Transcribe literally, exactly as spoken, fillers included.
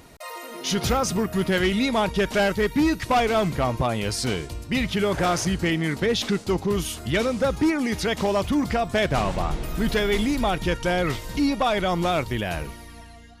Strasbourg Mütevelli Marketlerde Büyük Bayram kampanyası. bir kilo Gazi peynir beş kırk dokuz, yanında bir litre kola Turka bedava. Mütevelli Marketler iyi bayramlar diler.